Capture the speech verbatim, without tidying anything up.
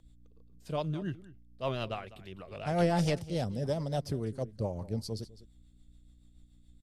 fra null, da mener jeg det er ikke livlaget. Nei, og jeg er helt enig i det, men jeg tror ikke at dagens... Altså,